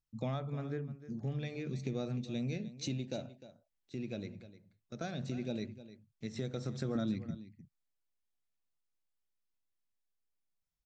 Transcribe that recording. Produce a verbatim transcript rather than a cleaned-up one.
कोणार्क मंदिर घूम लेंगे, उसके बाद हम चलेंगे चिलिका। चिलिका लेक, पता है ना चिलिका लेक? एशिया का सबसे बड़ा लेक है।